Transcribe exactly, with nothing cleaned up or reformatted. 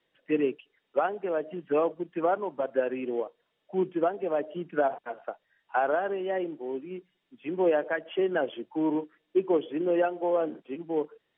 vabereki vange vachiziva kuti vanobhadharirwa kuti vange vachiitira basa. Harare yaimbori nzvimbo yakachena zvikuru, iko zvino yangova nzvimbo